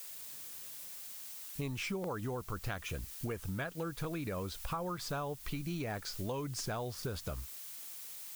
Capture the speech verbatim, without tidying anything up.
Ensure your protection with Mettler Toledo's PowerCell P D X load cell system.